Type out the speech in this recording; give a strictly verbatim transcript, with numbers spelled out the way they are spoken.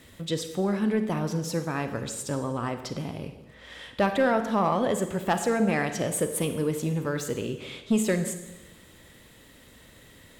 Just four hundred thousand survivors still alive today. Doctor Atal is a professor emeritus at Saint Louis University. He serves